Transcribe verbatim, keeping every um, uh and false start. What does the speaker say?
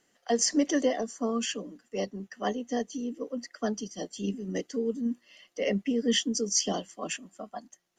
Als Mittel der Erforschung werden qualitative und quantitative Methoden der empirischen Sozialforschung verwandt.